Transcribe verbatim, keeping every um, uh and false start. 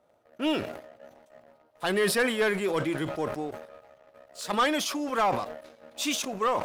Hmm. Financial year ki audit report po. Samay na shubra ba? Si shubra.